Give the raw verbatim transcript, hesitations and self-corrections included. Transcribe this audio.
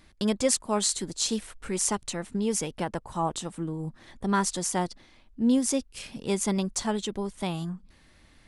In a discourse to the chief preceptor of music at the court of Lu, the master said, "Music is an intelligible thing.